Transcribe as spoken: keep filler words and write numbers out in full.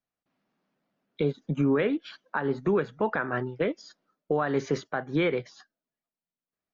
Es llueix a les dues bocamànigues o a les espatlleres.